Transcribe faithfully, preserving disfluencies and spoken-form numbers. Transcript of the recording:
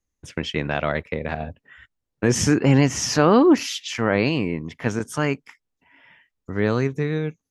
machine that arcade had. This is, and it's so strange because it's like, really, dude?